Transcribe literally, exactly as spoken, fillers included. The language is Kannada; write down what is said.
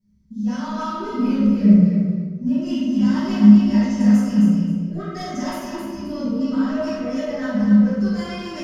ಯಾವಾಗ್ಲೂ ನಿರ್ಭೀ ಅಡ್ಗೆ. ನಿಮ್ಗೆ ಈಗಾಗ್ಲೇ ಬಿ ಪಿ ಅಷ್ಟ್ ಜಾಸ್ತಿ ಇದೆ. ಊಟ್ದಲ್ಲಿ ಜಾಸ್ತಿ ಉಪ್ಪು ತಿನ್ನೋದು ನಿಮ್ ಆರೋಗ್ಯಕ್ಕೆ ಒಳ್ಳೇದಲ್ಲ ಅಂತ ಗೊತ್ತು ತಾನೇ ನಿಮ್ಗೆ?